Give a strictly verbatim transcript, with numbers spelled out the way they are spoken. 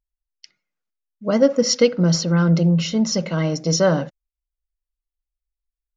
Whether the stigma surrounding Shinsekai is deserved.